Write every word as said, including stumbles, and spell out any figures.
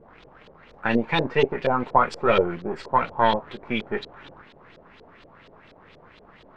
and you can take it down quite slow, but it's quite hard to keep it